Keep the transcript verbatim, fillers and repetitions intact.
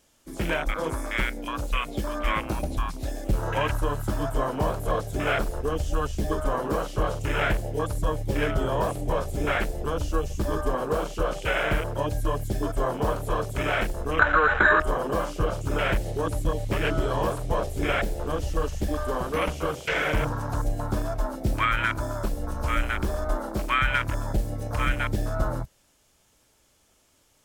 Tyle os What's up to go to what's up tonight? Rush rush you go to rush rush tonight. What's up to get me a hot spot tonight? Rush rush you go to rush rush. What's up to go to what's up tonight? Rush rush you go to rush rush tonight. What's up to get me a hot spot tonight? Rush rush you go to rush rush. Wala wala wala wala